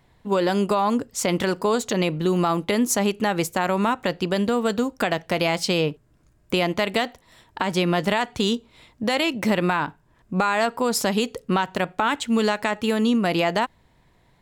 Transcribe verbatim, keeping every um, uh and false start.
વોલંગોંગ, central cost અને blue mountain સહિતના વિસ્તારોમાં પ્રતિબંધો વધુ કડક કર્યા છે. તે અંતર્ગત આજે મધરાતથી દરેક ઘરમાં બાળકો સહિત માત્ર પાંચ મુલાકાતીઓની મર્યાદા